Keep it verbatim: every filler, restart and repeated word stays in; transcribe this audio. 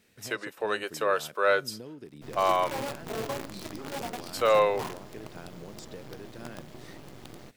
too before we get to our spreads. Um, so